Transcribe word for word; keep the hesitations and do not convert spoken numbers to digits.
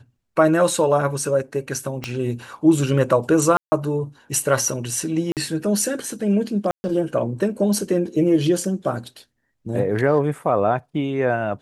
Painel solar você vai ter questão de uso de metal pesado, extração de silício, então sempre você tem muito impacto ambiental, não tem como você ter energia sem impacto, né? É, eu já ouvi falar que a